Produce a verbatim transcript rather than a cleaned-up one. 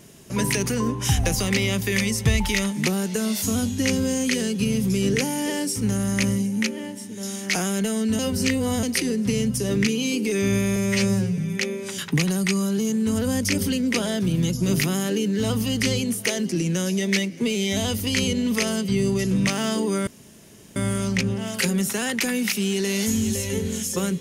Me settle, that's why me have to respect you. But the fuck the way you give me last night, I don't know if you want you did to me, girl. But I go in all what you fling for me, make me fall in love with you instantly. Now you make me happy, involve you in my world. Come inside, carry feelings, but